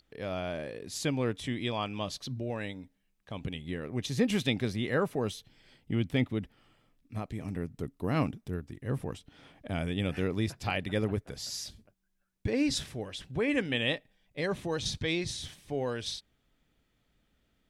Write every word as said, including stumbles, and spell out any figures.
uh, similar to Elon Musk's Boring Company gear, which is interesting because the Air Force, you would think, would not be under the ground. They're the Air Force. Uh, you know, they're at least tied together with the Space Force. Wait a minute. Air Force, Space Force.